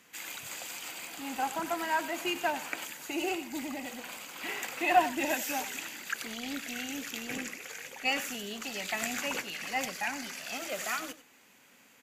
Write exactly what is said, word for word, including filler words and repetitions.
Mientras tanto me das besitos. Sí. Qué gracioso. Sí, sí, sí. Que sí, que yo también te quiero, yo también, yo también.